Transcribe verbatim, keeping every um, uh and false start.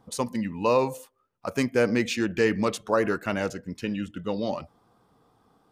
something you love, I think that makes your day much brighter kind of as it continues to go on.